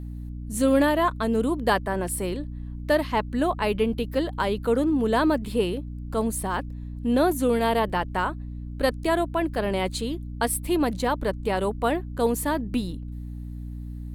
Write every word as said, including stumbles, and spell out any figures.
जुळणारा अनुरूप दाता नसेल, तर हॅप्लोआयडेंटिकल आईकडून मुलामध्ये कंसात न जुळणारा दाता प्रत्यारोपण करण्याची अस्थिमज्जा प्रत्यारोपण कंसात बी.